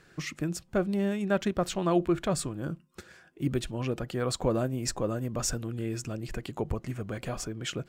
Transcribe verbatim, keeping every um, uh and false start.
więc pewnie inaczej patrzą na upływ czasu, nie? I być może takie rozkładanie i składanie basenu nie jest dla nich takie kłopotliwe, bo jak ja sobie myślę,